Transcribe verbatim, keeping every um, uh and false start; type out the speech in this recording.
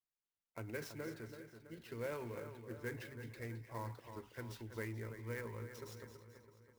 Unless noted, each railroad eventually became part of the Pennsylvania Railroad system.